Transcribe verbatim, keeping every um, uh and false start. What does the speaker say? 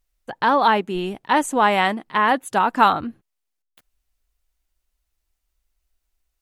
L I B S Y N ads dot com.